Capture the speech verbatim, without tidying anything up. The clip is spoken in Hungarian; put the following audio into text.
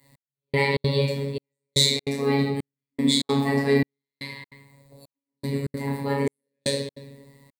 hogy nem is tudom, tehát hogy hogy volt elfogadni.